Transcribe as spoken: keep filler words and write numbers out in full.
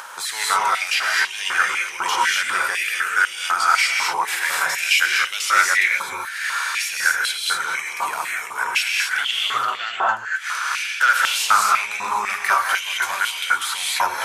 Telefonszámunk nulla kettő huszonhat